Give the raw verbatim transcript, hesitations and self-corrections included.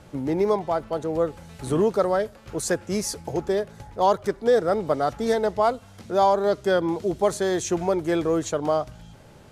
Minimum पाँच पाँच over ज़रूर करवाएं, उससे तीस होते हैं। और कितने रन बनाती है नेपाल, और ऊपर से शुभमन गिल, रोहित शर्मा